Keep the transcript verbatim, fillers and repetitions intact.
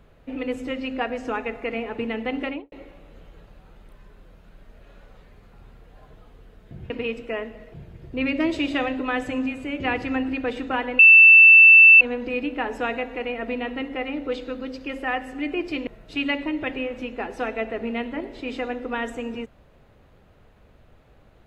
Minister जी का भी स्वागत करें, अभिनंदन करें। भेजकर निवेदन श्री श्रवण कुमार सिंह जी से राज्य मंत्री पशुपालन एवं डेयरी का स्वागत करें, अभिनंदन करें। पुष्पगुच्छ के साथ स्मृति चिन्ह श्री लखन पटेल जी का स्वागत, अभिनंदन। श्री श्रवण कुमार सिंह जी